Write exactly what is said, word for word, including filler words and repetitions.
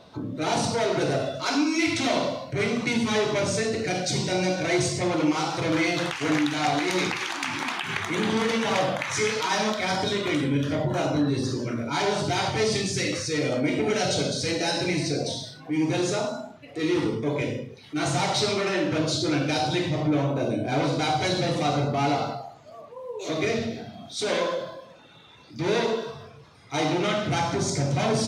రాసుకోవాలి బ్రదర్, అన్నిట్లో twenty five percent ఖచ్చితంగా క్రైస్తవులు మాత్రమే ఉండాలి. ఇంక్లూడింగ్ ఆయన క్యాథలిక్ అండి, మీరు తప్పుగా అర్థం చేసుకోకండి. I was baptised in Mettuguda church, Saint Anthony's church. మీకు తెలుసా? తెలియదు. ఓకే, నా సాక్ష్యం కూడా నేను పంచుకున్నాను. క్యాథలిక్ హబ్ లో ఉంటుంది. I was baptised by father Bala. Okay, so though I do not practice Catholicism,